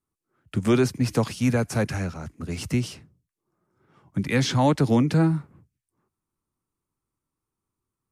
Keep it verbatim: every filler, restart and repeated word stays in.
du würdest mich doch jederzeit heiraten, richtig? Und er schaute runter